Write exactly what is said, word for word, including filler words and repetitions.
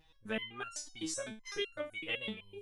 There must be some trick of the enemy.